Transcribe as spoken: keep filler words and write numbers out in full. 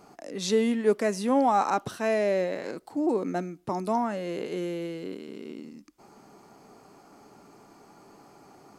J'ai eu l'occasion, après coup, même pendant et, et